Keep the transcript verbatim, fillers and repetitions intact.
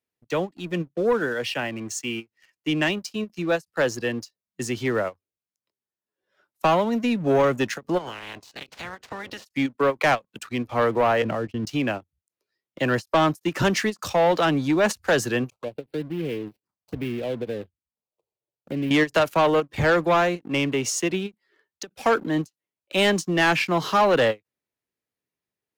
don't even border a shining sea, the nineteenth U S president is a hero. Following the War of the Triple Alliance, a territory dispute broke out between Paraguay and Argentina. In response, the countries called on U S President Rutherford B. Hayes to be arbiter. In the years that followed, Paraguay named a city, department, and national holiday